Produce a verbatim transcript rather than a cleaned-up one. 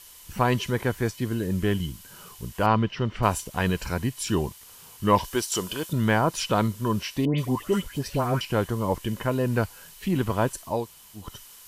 Feinschmecker-Festival in Berlin und damit schon fast eine Tradition. Noch bis zum dritten März standen und stehen gut fünfzig Veranstaltungen auf dem Kalender, viele bereits ausgebucht.